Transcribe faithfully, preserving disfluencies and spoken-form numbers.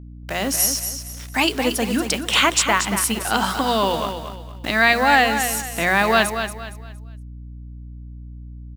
This? Right, but it's like you have to catch that and see, oh, there I was. There I was.